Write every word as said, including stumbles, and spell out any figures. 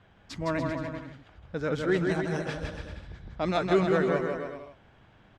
this morning as I was reading that. I'm not doing very well.